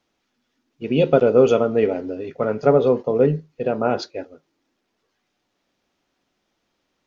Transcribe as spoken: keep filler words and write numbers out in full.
Hi havia aparadors a banda i banda, i quan entraves al taulell era mà esquerra.